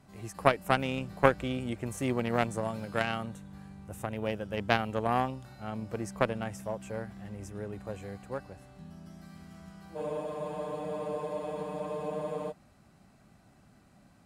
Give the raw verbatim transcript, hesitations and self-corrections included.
He's quite funny, quirky. You can see when he runs along the ground the funny way that they bound along, um, but he's quite a nice vulture and he's a really pleasure to work with.